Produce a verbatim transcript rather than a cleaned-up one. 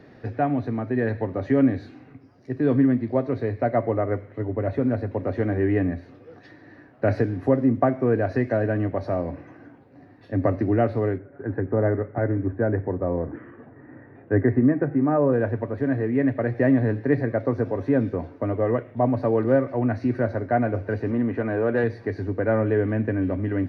Estamos en materia de exportaciones. Este dos mil veinticuatro se destaca por la re recuperación de las exportaciones de bienes, tras el fuerte impacto de la seca del año pasado, en particular sobre el sector agro agroindustrial exportador. El crecimiento estimado de las exportaciones de bienes para este año es del trece al catorce por ciento, con lo que vamos a volver a una cifra cercana a los trece mil millones de dólares que se superaron levemente en el dos mil veintidós.